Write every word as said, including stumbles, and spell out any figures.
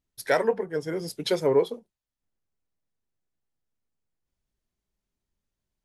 Buscarlo porque en serio se escucha sabroso.